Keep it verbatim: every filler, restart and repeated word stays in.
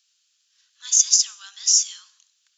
My sister will miss you.